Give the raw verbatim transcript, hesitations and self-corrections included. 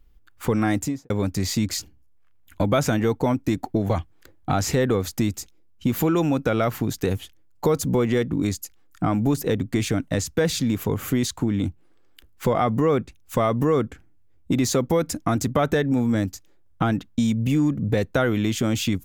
for nineteen seventy-six, Obasanjo come take over as head of state. He followed Murtala footsteps, cut budget waste, and boost education, especially for free schooling. For abroad, for abroad, he support anti-apartheid movement and he build better relationship